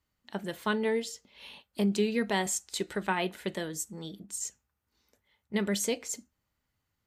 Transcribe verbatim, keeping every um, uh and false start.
of the funders and do your best to provide for those needs. Number six,